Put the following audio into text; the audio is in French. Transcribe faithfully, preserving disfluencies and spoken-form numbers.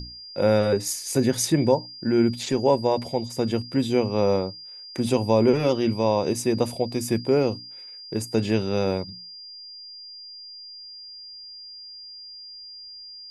Euh, c'est-à-dire Simba, le, le petit roi va apprendre, c'est-à-dire plusieurs, euh, plusieurs valeurs, il va essayer d'affronter ses peurs, et c'est-à-dire, euh,